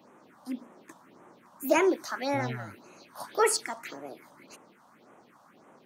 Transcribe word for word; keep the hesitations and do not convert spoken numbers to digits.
全部食べられない。ここしか食べられない。